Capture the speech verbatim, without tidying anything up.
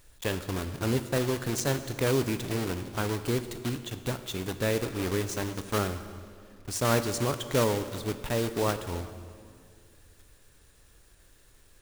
Gentlemen, and if they will consent to go with you to England, I will give to each a duchy the day that we reascend the throne, besides as much gold as would pave Whitehall.